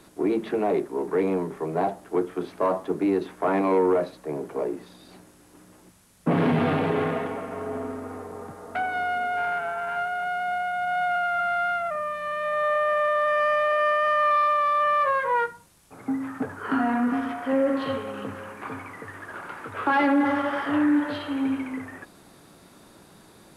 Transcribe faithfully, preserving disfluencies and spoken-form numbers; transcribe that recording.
We tonight will bring him from that which was thought to be his final resting place. I'm searching. I'm searching.